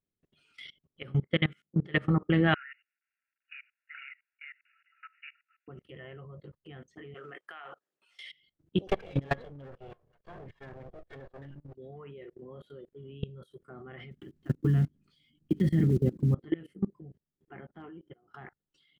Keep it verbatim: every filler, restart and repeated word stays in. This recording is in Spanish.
Es un, telé- un teléfono plegable, cualquiera de los otros que han salido al mercado y que tiene la tecnología como tal. Realmente el teléfono es muy hermoso, es divino, su cámara es espectacular y te serviría como teléfono, como para tablet y trabajar.